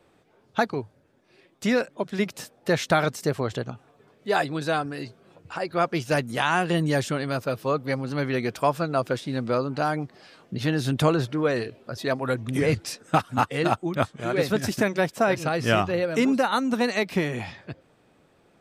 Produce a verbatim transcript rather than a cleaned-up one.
Heiko, dir obliegt der Start der Vorstellung. Ja, ich muss sagen, ich, Heiko habe ich seit Jahren ja schon immer verfolgt. Wir haben uns immer wieder getroffen auf verschiedenen Börsentagen. Und ich finde, es ist ein tolles Duell, was wir haben, oder Duett. Duell und ja, Duett. Das wird sich dann gleich zeigen. Das heißt, ja. hinterher, in der anderen Ecke